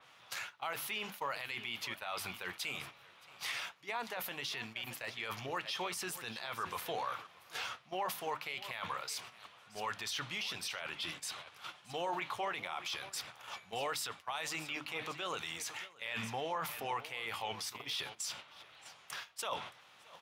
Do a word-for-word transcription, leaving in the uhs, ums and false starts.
Our theme for N A B two thousand thirteen. Beyond definition means that you have more choices than ever before. More four K cameras, more distribution strategies, more recording options, more surprising new capabilities, and more four K home solutions. So,